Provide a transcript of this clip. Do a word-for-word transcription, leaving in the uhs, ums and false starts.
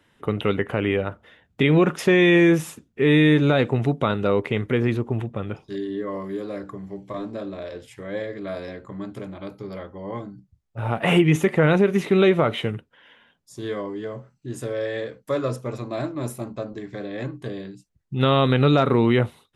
Control de calidad. DreamWorks es eh, la de Kung Fu Panda, ¿o qué empresa hizo Kung Fu Panda? Sí, obvio, la de Kung Fu Panda, la de Shrek, la de Cómo entrenar a tu dragón. Ah, ey, ¿viste que van a hacer disque un live action? Sí, obvio. Y se ve, pues los personajes no están tan diferentes. No, menos la rubia.